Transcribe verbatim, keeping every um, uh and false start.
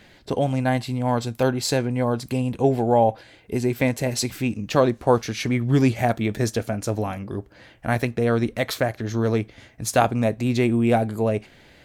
to only nineteen yards and thirty-seven yards gained overall is a fantastic feat, and Charlie Partridge should be really happy of his defensive line group, and I think they are the X factors really in stopping that D J Uiagalelei